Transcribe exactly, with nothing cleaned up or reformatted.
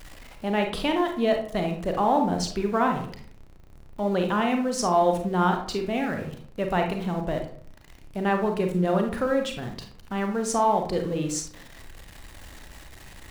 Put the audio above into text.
and I cannot yet think that all must be right. Only I am resolved not to marry, if I can help it, and I will give no encouragement. I am resolved, at least,